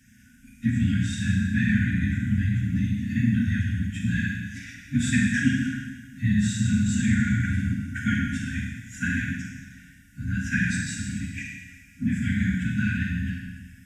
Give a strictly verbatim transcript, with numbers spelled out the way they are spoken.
If I stand bearing, if I from the end of the alternate, your centric is uh, zero to the twenty-third, and the thousandth of each. And if I go to that end,